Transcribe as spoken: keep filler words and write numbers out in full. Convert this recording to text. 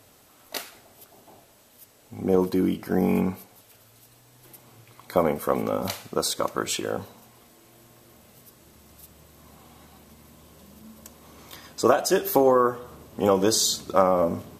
mildewy green coming from the, the scuppers here. So that's it for, you know, this um,